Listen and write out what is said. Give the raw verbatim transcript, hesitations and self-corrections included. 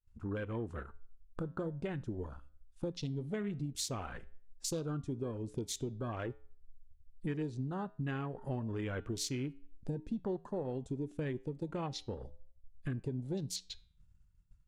read over. But Gargantua, fetching a very deep sigh, said unto those that stood by, It is not now only, I perceive, that people call to the faith of the gospel, and convinced